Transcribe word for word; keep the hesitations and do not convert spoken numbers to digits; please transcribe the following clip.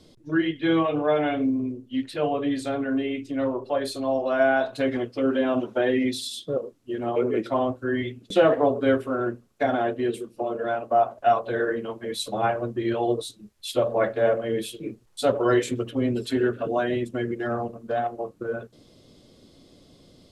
redoing, running utilities underneath, you know, replacing all that, taking it clear down to base, you know, the concrete, several different kind of ideas were floating around about out there, you know, maybe some island deals and stuff like that, maybe some separation between the two different lanes, maybe narrowing them down a little bit.